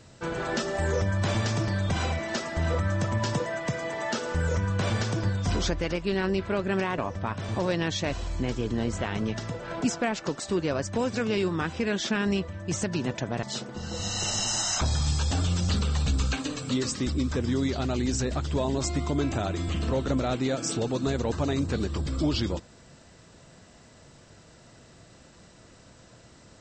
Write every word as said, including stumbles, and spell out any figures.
Slušate regionalni program Ropa. Ovo je naše nedjeljno izdanje. Iz Praškog studija vas pozdravljaju Mahir Elšani i Sabina Čabarać. Vijesti, intervjui, analize, aktualnosti, komentari. Program radija Slobodna Evropa na internetu. Uživo.